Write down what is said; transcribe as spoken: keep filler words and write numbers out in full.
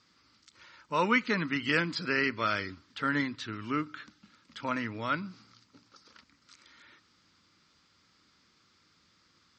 Well, we can begin today by turning to Luke twenty-one.